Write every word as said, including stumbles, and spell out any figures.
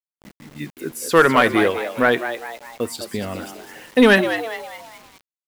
it's sort of my deal, right? Let's just be honest. Anyway.